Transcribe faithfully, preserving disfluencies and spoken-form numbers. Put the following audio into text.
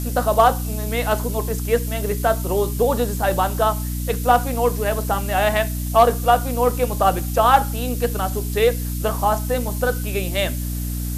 इंतखाबात में अजखुद notice case में गुज़िश्ता रोज दो जज साहिबान का इख्तिलाफी नोट जो है वो सामने आया है और इख्तिलाफी नोट के मुताबिक चार तीन के तनासुब से दरखास्तें मुस्तरद की गई हैं।